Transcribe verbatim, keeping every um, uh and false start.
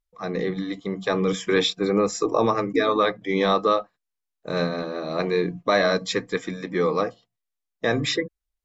Hani evlilik imkanları süreçleri nasıl ama hani genel olarak dünyada e, hani bayağı çetrefilli bir olay. Yani bir şey